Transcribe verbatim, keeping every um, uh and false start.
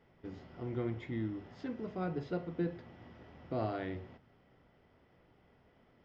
I'm going to simplify this up a bit by